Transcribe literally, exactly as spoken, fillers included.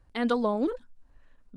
And alone?